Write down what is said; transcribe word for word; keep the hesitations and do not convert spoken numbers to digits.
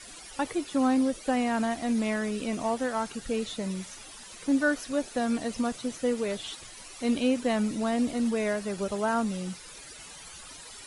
I could join with Diana and Mary in all their occupations, converse with them as much as they wished, and aid them when and where they would allow me.